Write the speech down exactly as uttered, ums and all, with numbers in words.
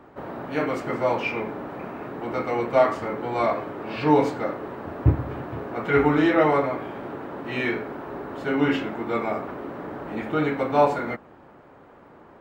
Я бы сказал, что вот эта вот акция была жестко отрегулирована, и все вышли куда надо. И никто не поддался на